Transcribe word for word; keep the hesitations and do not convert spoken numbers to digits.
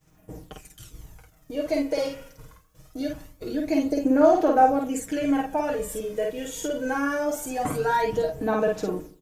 You can take you you can take note of our disclaimer policy that you should now see on slide number two.